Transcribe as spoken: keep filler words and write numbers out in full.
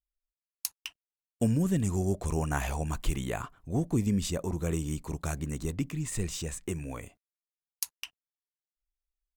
Ũmũthĩ nĩ gũgũkorwo na heho makĩria, gũkũ ithimi cia ũrugarĩ igĩikũrũka nginyagia degree Celsius ĩmwe.